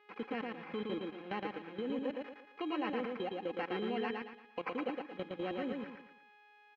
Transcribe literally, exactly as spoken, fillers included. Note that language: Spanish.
Su cara concentrada de menudo, como la bestia de carne mola o dura de medialuno.